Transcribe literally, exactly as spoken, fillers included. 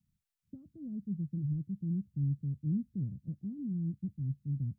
Shop the life-resistant high-performance furniture in-store or online at Ashley dot